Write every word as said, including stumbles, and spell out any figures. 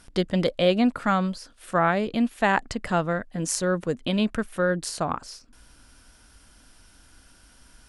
Dip into egg and crumbs, fry in fat to cover, and serve with any preferred sauce.